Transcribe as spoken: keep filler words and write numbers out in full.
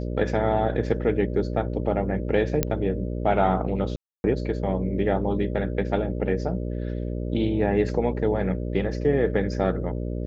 Esa- ese proyecto es tanto para una empresa y también para unos usuarios que son, digamos, diferentes a la empresa. Y ahí es como que, bueno, tienes que pensarlo.